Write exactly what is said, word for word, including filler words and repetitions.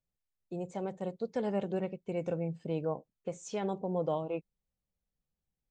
Inizia a mettere tutte le verdure che ti ritrovi in frigo, che siano pomodori.